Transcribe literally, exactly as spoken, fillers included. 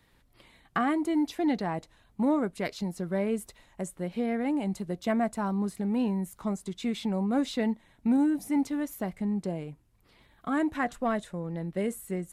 And in Trinidad, more objections are raised as the hearing into the Jamaat al-Muslimin's constitutional motion moves into a second day. I'm Pat Whitehorn, and this is